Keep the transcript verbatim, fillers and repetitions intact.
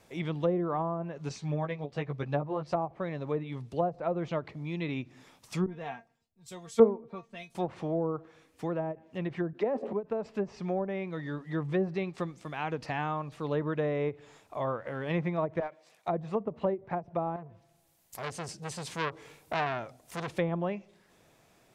Even later on this morning, we'll take a benevolence offering and the way that you've blessed others in our community through that. And so we're so so thankful for for that. And if you're a guest with us this morning, or you're you're visiting from, from out of town for Labor Day or, or anything like that, uh, just let the plate pass by. This is this is for uh, for the family.